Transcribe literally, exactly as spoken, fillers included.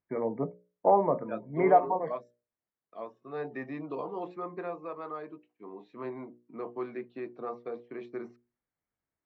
oldu. Olmadı mı? Milan Balos. Aslında dediğin de o ama Osimhen biraz daha ben ayrı tutuyorum. Osimhen'in Napoli'deki transfer süreçleri